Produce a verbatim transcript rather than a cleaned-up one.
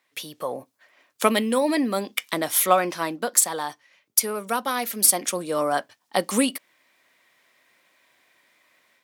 people. From a Norman monk and a Florentine bookseller to a rabbi from Central Europe, a Greek